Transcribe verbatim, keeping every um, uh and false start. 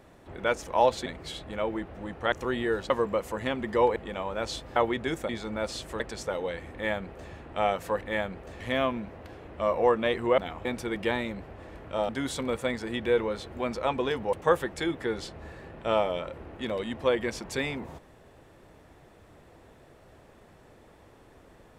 That's all things. You know, we we practice three years ever, but for him to go, you know, and that's how we do things, and that's for practice that way. And uh, for and him uh, or Nate, whoever now into the game, uh, do some of the things that he did was was unbelievable. Perfect too, because uh, you know, you play against a team.